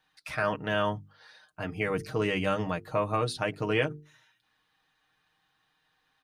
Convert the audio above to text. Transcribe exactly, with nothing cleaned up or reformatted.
count now. I'm here with Kalia Young, my co-host. Hi, Kalia.